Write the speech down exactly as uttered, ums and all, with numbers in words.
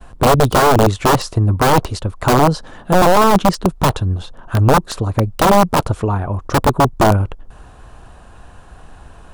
Baby girl is dressed in the brightest of colours and the largest of patterns, and looks like a gay butterfly or tropical bird.